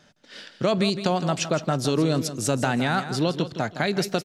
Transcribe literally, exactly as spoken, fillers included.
Robi to na przykład nadzorując zadania z lotu ptaka i dostarczając